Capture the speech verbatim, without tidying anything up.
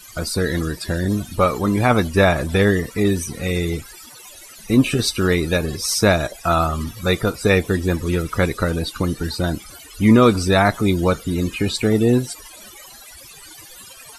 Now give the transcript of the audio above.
a certain return. But when you have a debt, there is a interest rate that is set. Um, like say, for example, you have a credit card that's twenty percent. You know exactly what the interest rate is.